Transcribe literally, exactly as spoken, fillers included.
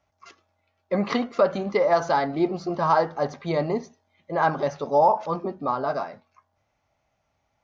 Im Krieg verdiente er seinen Lebensunterhalt als Pianist in einem Restaurant und mit Malerei.